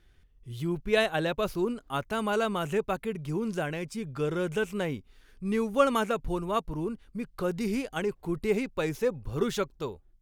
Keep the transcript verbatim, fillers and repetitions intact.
UPI. आल्यापासून आता मला माझे पाकीट घेऊन जाण्याची गरजच नाही. निव्वळ माझा फोन वापरून मी कधीही आणि कुठेही पैसे भरू शकतो.